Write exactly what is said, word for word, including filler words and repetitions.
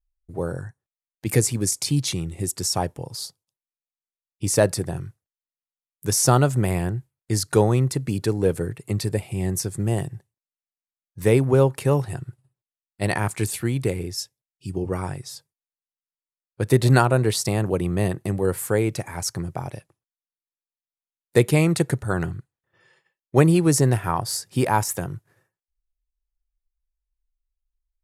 were, because he was teaching his disciples. He said to them, "The Son of Man is going to be delivered into the hands of men. They will kill him, and after three days he will rise." But they did not understand what he meant and were afraid to ask him about it. They came to Capernaum. When he was in the house, he asked them,